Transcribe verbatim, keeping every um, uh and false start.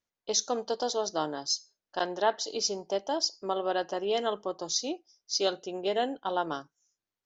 És com totes les dones, que en draps i cintetes malbaratarien el Potosí si el tingueren a la mà.